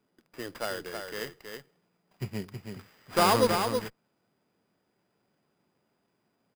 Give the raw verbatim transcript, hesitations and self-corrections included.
the entire day, okay? So I was, I was